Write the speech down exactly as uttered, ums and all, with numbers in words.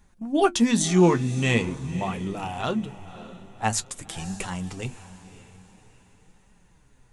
"What is your name, my lad?" asked the king kindly.